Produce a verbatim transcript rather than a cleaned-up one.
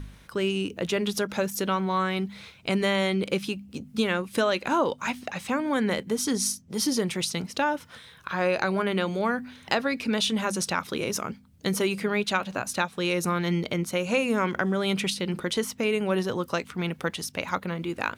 Agendas are posted online. And then if you, you know, feel like, oh, I, I found one that this is this is interesting stuff, I, I want to know more, every commission has a staff liaison. And so you can reach out to that staff liaison and, and say, hey, I'm, I'm really interested in participating. What does it look like for me to participate? How can I do that?